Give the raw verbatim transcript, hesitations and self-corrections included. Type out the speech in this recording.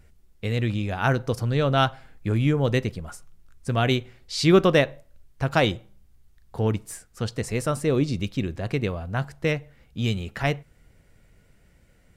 エネルギーがあるとそのような余裕も出てきます。つまり仕事で高い効率、そして生産性を維持できるだけではなくて、家に帰って